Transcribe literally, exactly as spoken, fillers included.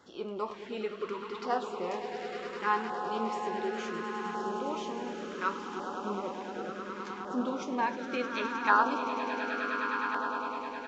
die eben doch viele Produkte teste, dann nehme ich zum Duschen. Zum Duschen brauche ich hundert Euro. Zum Duschen mag ich den echt gar nicht.